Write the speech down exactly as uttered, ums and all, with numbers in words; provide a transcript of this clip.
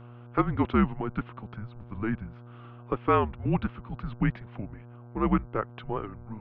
Having got over my difficulties with the ladies, I found more difficulties waiting for me when I went back to my own room.